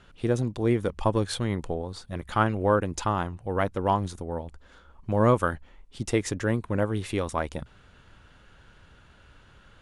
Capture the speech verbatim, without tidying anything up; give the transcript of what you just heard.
He doesn't believe that public swimming pools and a kind word in time will right the wrongs of the world. Moreover, he takes a drink whenever he feels like it.